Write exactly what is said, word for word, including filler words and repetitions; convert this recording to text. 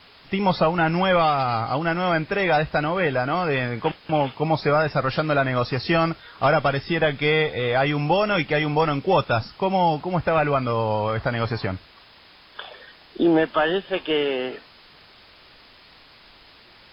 Asistimos a una nueva a una nueva entrega de esta novela, ¿no? De cómo cómo se va desarrollando la negociación. Ahora pareciera que eh, hay un bono y que hay un bono en cuotas. ¿Cómo cómo está evaluando esta negociación? Y me parece que